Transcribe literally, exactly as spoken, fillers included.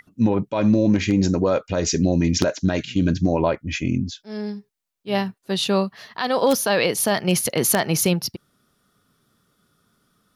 more by more machines in the workplace, it more means let's make humans more like machines. Mm, yeah, for sure. And also, it certainly it certainly seemed to be